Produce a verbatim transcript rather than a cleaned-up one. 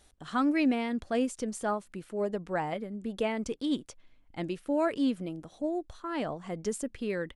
The hungry man placed himself before the bread and began to eat, and before evening the whole pile had disappeared.